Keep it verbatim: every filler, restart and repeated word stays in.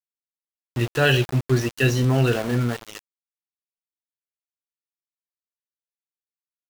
L'étage est composé quasiment de la même manière.